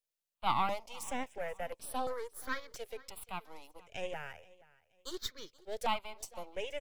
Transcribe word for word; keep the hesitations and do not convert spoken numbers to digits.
the R and D software that accelerates scientific discovery with A I. Each week, we'll dive into the latest